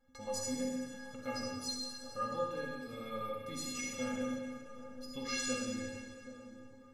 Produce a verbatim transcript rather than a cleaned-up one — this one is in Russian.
В Москве, оказывается, работает э, тысяча камер, сто шестьдесят две.